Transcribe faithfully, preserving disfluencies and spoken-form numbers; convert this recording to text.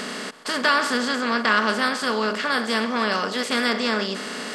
这当时是怎么打？好像是我有看到监控有，就先在店里